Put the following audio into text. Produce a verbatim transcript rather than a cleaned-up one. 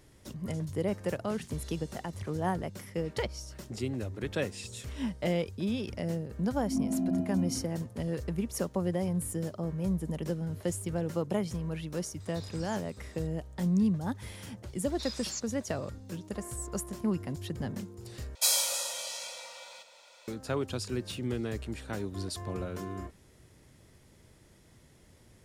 dyrektor Olsztyńskiego Teatru Lalek. Cześć. Dzień dobry, cześć. I no właśnie, spotykamy się w lipcu, opowiadając o Międzynarodowym Festiwalu Wyobraźni i Możliwości Teatru Lalek Anima. Zobacz, jak to szybko zleciało, że teraz ostatni weekend przed nami. Cały czas lecimy na jakimś haju w zespole.